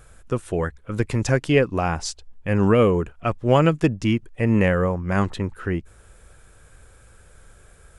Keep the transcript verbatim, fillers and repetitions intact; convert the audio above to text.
the fork of the Kentucky at last, and rode up one of the deep and narrow mountain creeks.